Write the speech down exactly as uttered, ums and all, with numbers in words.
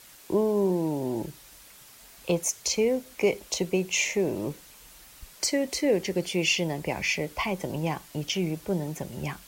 Ooh, it's too good to be true. Too too 这个句式呢，表示太怎么样，以至于不能怎么样。